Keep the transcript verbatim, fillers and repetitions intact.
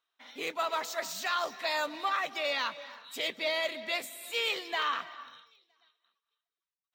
ибо ваша жалкая магия теперь бессильна!